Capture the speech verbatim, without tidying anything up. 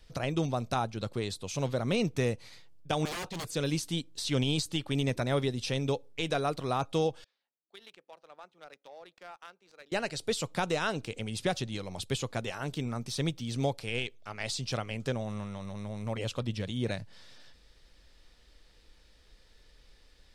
traendo un vantaggio da questo. Sono veramente da un lato i nazionalisti sionisti, quindi Netanyahu e via dicendo, e dall'altro lato quelli che portano avanti una retorica anti-israeliana che spesso cade anche, e mi dispiace dirlo, ma spesso cade anche in un antisemitismo che a me sinceramente non, non, non, non riesco a digerire.